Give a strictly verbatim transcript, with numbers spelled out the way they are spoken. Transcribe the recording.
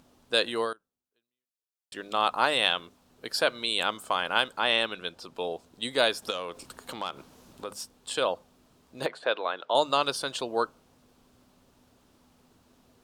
that you're you're not. I am. Except me, I'm fine. I'm I am invincible. You guys, though, come on. Let's chill. Next headline. All non-essential work